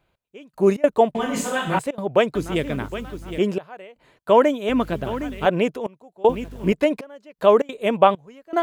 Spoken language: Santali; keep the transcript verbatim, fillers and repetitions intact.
ᱤᱧ ᱠᱩᱨᱤᱭᱟᱨ ᱠᱳᱢᱯᱟᱱᱤ ᱥᱟᱞᱟᱜ ᱱᱟᱥᱮ ᱦᱚᱸ ᱵᱟᱹᱧ ᱠᱩᱥᱤ ᱟᱠᱟᱱᱟ ᱾ ᱤᱧ ᱞᱟᱦᱟᱨᱮ ᱠᱟᱹᱣᱰᱤᱧ ᱮᱢ ᱟᱠᱟᱫᱟ ᱟᱨ ᱱᱤᱛ ᱩᱱᱠᱩ ᱠᱚ ᱢᱤᱛᱟᱹᱧ ᱠᱟᱱᱟ ᱡᱮ ᱠᱟᱹᱣᱰᱤ ᱮᱢ ᱵᱟᱝ ᱦᱩᱭ ᱟᱠᱟᱱᱟ ᱾